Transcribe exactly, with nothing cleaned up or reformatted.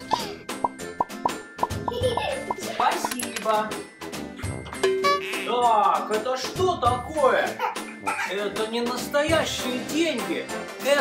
Спасибо. Так, это что такое? Это не настоящие деньги.